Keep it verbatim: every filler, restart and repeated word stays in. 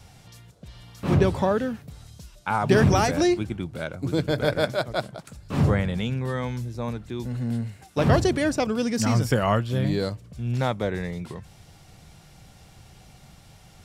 Wendell Carter? Ah, Derek Lively? We could do better. We could do better. Okay. Brandon Ingram is on the Duke. Mm-hmm. Like R J Barrett's having a really good season. I would say R J? Yeah. Not better than Ingram.